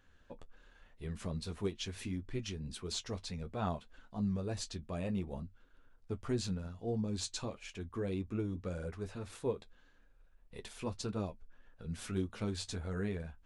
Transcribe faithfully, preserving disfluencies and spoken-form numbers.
in front of which a few pigeons were strutting about, unmolested by anyone. The prisoner almost touched a grey-blue bird with her foot. It fluttered up and flew close to her ear.